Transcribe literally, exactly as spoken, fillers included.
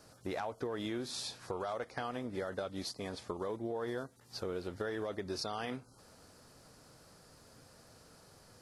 The outdoor use for route accounting, the R W stands for Road Warrior, so it is a very rugged design.